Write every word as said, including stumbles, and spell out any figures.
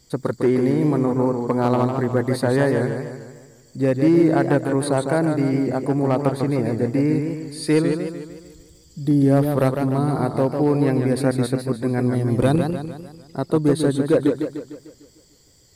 Seperti ini menurut pengalaman pribadi saya ya. Jadi ada kerusakan di akumulator sini ya. Jadi seal diafragma ataupun yang biasa disebut dengan membran atau biasa juga di